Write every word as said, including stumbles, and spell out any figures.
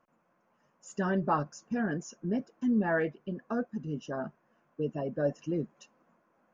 Steinbach's parents met and married in Opatija, where they both lived.